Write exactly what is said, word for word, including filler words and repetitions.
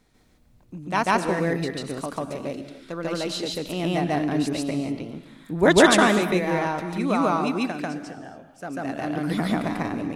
That's, That's what we're here to do, is cultivate the relationships and, and that understanding. We're, we're trying, trying to figure out, through you all, we've come to know some of that underground economy.